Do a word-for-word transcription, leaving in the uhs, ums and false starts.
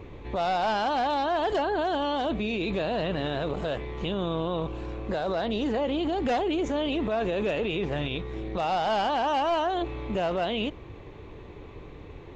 పాదాభిగణవత్యం గవని సరిగ గరి సని పగ గరి సని వా గవని